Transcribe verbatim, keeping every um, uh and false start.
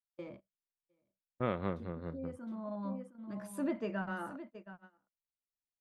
うんうんうんうんうん。で、その、なんか全てが、